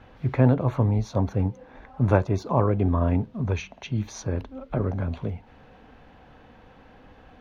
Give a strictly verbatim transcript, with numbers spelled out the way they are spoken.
"You cannot offer me something that is already mine," the chief said arrogantly.